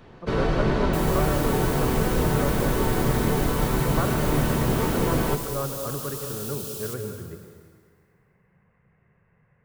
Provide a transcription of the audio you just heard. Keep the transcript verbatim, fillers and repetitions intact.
అణు పరీక్షలను నిర్వహించింది.